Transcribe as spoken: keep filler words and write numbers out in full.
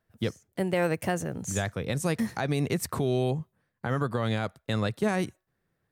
Yep. And they're the cousins. Exactly. And it's like, I mean, it's cool. I remember growing up and like, yeah, I,